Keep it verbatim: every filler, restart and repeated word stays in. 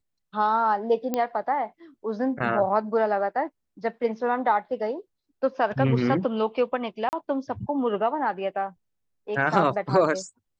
हाँ लेकिन यार पता है, उस दिन हाँ। बहुत बुरा लगा था जब प्रिंसिपल मैम डांट के गई, तो सर का गुस्सा हम्म। तुम लोग के ऊपर निकला, तुम सबको मुर्गा बना दिया था एक हाँ साथ ऑफ बैठा के। कोर्स।